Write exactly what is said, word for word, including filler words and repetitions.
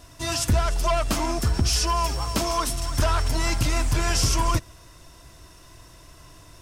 Ништяк вокруг, шум, пусть так не кипишуй.